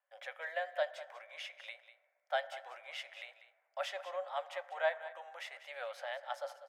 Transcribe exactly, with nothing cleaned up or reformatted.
तांचे कडल्यान तांची भुरगीं शिकलीं तांची भुरगीं शिकलीं अशें करून आमचें पुराय कुटुंब शेती वेवसायांत आसा सर.